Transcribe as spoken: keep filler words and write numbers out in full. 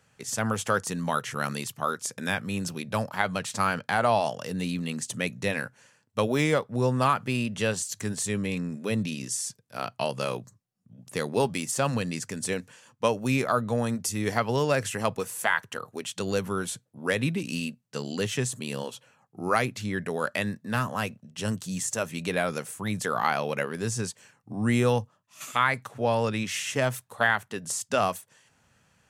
Summer starts in March around these parts, and that means we don't have much time at all in the evenings to make dinner. But we will not be just consuming Wendy's, uh, although there will be some Wendy's consumed, but we are going to have a little extra help with Factor, which delivers ready-to-eat, delicious meals right to your door, and not like junky stuff you get out of the freezer aisle, whatever. This is real, high-quality, chef-crafted stuff.